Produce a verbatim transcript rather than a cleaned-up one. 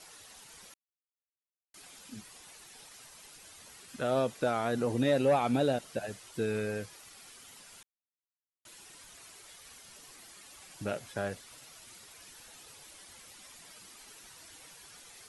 اه بتاع الاغنيه اللي هو عملها بتاعت آه، لا مش عارف.